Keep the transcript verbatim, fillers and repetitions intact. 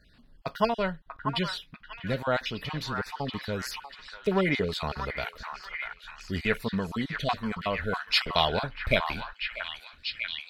A caller who just never actually comes to the phone because the radio's on in the background. We hear from Marie talking about her Chihuahua, Peppy.